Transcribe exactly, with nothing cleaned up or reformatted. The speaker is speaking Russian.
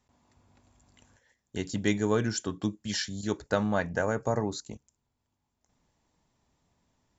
я тебе говорю что тупишь еб та мать давай по русски